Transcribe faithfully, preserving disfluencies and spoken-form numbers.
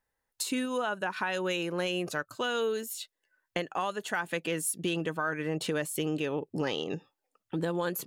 two of the highway lanes are closed, and all the traffic is being diverted into a single lane. The once